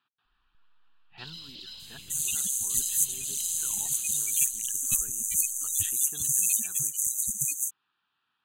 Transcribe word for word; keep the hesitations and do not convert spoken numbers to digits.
Henry is said to have originated the often repeated phrase, "a chicken in every..."